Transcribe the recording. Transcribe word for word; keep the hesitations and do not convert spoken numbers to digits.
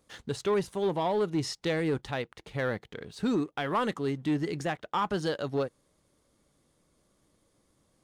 The story's full of all of these stereotyped characters who, ironically, do the exact opposite of what